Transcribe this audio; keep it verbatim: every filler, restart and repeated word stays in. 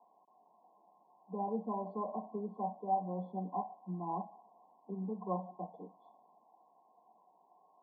There is also a free software version of Moz in the Groff package.